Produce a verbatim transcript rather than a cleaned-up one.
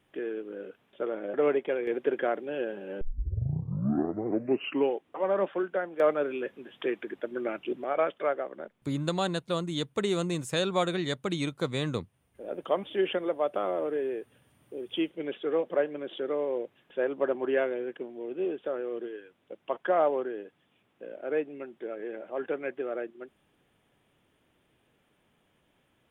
சில நடவடிக்கைகள் எடுத்திருக்காருன்னு. ரொம்ப ஸ்லோ. கவர்னரும் ஃபுல் டைம் கவர்னர் இல்லை இந்த ஸ்டேட்டுக்கு, தமிழ்நாட்டில் மகாராஷ்டிரா கவர்னர். இப்போ இந்த மாதிரி நேரத்தில் வந்து எப்படி வந்து இந்த செயல்பாடுகள் எப்படி இருக்க வேண்டும்? அதாவது கான்ஸ்டியூஷன்ல பார்த்தா ஒரு சீஃப் மினிஸ்டரோ பிரைம் மினிஸ்டரோ செயல்பட முடியாத இருக்கும்போது ஒரு பக்கா ஒரு அரேஞ்ச்மெண்ட், ஆல்டர்னேட்டிவ் அரேஞ்ச்மெண்ட்